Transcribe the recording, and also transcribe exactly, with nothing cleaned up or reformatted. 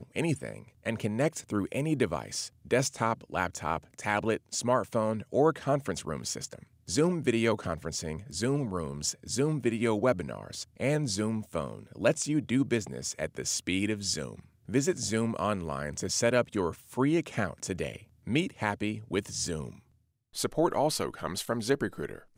anything, and connect through any device, desktop, laptop, tablet, smartphone, or conference room system. Zoom Video Conferencing, Zoom Rooms, Zoom Video Webinars, and Zoom Phone lets you do business at the speed of Zoom. Visit Zoom online to set up your free account today. Meet happy with Zoom. Support also comes from ZipRecruiter.